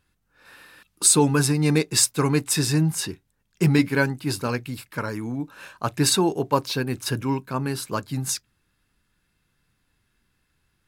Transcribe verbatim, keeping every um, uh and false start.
Jsou mezi nimi i stromy cizinci, imigranti z dalekých krajů a ty jsou opatřeny cedulkami s latinským